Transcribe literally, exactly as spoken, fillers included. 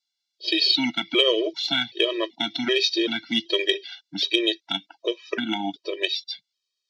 Siis sulgeb lao ukse ja annab ka turistile kviitungi, mis kinnitab kohvri lahutamist.